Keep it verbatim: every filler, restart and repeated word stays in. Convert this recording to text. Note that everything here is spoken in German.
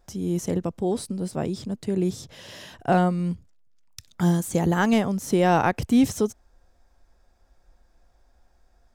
die selber posten. Das war ich natürlich ähm, äh, sehr lange und sehr aktiv. So